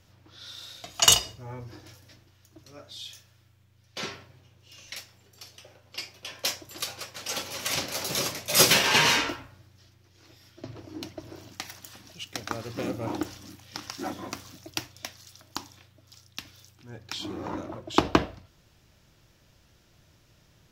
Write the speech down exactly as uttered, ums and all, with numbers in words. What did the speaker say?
Um, that's just give that a bit of a mix. Yeah, that looks